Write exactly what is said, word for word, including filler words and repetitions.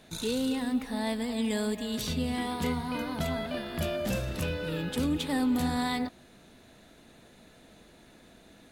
别样开温柔的笑，眼中盛满